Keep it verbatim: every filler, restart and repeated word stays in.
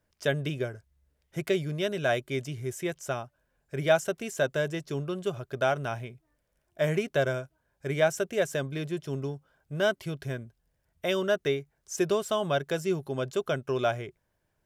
चंडीगढ़ हिक यूनियन इलाइक़े जी हेसियत सां रियासती सतह जे चूंडुनि जो हक़दार नाहे, अहिड़ीअ तरह रियासती असम्बलीअ जूं चूंडूं न थियूं थियनि ऐं उन ते सिधो संओं मर्कज़ी हुकूमत जो कंट्रोल आहे।